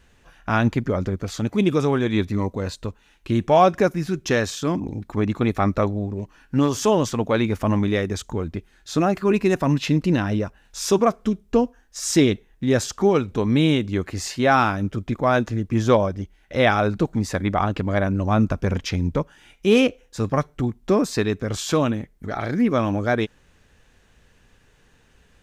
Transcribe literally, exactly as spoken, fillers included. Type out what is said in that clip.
anche più altre persone. Quindi cosa voglio dirti con questo? Che i podcast di successo, come dicono i fantaguru, non sono solo quelli che fanno migliaia di ascolti, sono anche quelli che ne fanno centinaia, soprattutto se l'ascolto medio che si ha in tutti quanti gli episodi è alto, quindi si arriva anche magari al novanta per cento, e soprattutto se le persone arrivano magari